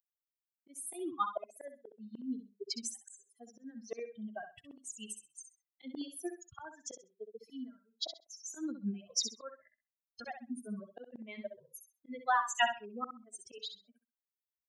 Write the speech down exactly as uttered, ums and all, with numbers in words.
This same author says that the union of the two sexes has been observed in about twenty species, and he asserts positively that the female rejects some of the males who court her, threatens them with open mandibles, and at last, after long hesitation,